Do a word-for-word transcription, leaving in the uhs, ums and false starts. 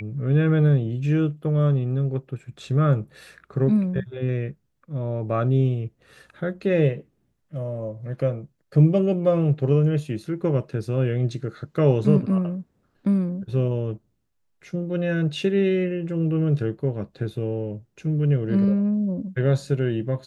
왜냐면은 이 주 동안 있는 것도 좋지만 음, 그렇게 어 많이 할 게 어 그러니까 금방금방 돌아다닐 수 있을 것 같아서 여행지가 가까워서 음, 다. 음, 음, 그래서 충분히 한 칠 일 정도면 될 것 같아서 충분히 우리가 음. 베가스를 이 박